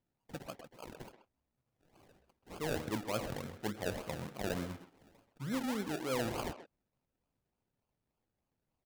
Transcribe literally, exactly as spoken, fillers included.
Yeah, good question. Good question. Um, really, well,